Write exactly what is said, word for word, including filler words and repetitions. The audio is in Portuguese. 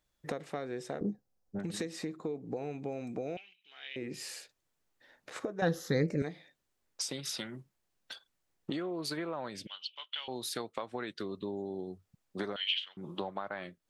tentaram fazer, sabe? Não sei se ficou bom, bom, bom, mas ficou decente, né? Sim, sim. E os vilões, mano? Qual que é o seu favorito do vilões de filme do Homem-Aranha?